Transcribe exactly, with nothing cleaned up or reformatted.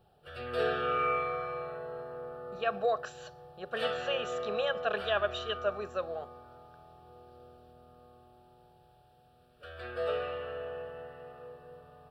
Я бокс. Я полицейский, ментор я вообще-то вызову.